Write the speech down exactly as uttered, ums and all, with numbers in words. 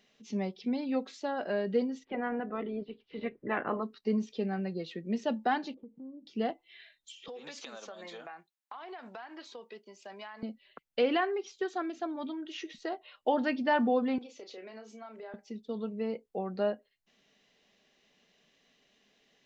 Gitmek mi yoksa, eee, deniz kenarında, böyle, yiyecek içecekler alıp deniz kenarına geçmek mi? Mesela bence kesinlikle Deniz sohbet kenarı insanıyım bence. ben. Aynen, ben de sohbet insanıyım. Yani, eğlenmek istiyorsam mesela modum düşükse orada gider bovlingi seçerim. En azından bir aktivite olur ve orada